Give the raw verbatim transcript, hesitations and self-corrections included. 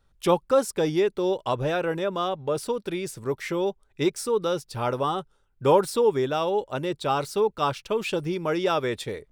ચોક્કસ કહીએ તો અભયારણ્યમાં બસો ત્રીસ વૃક્ષો, એકસો દસ ઝાડવાં, દોઢસો વેલાઓ અને ચારસો કાષ્ઠૌષધિ મળી આવે છે.